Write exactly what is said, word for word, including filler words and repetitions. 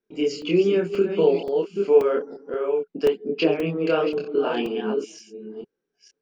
This junior football for the Gerringong Lions